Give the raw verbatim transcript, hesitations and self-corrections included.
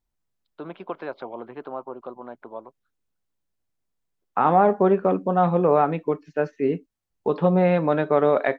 তুমি কি করতে চাচ্ছো বলো দেখি, তোমার পরিকল্পনা একটু বলো। আমার পরিকল্পনা হলো, আমি করতে চাচ্ছি প্রথমে, মনে করো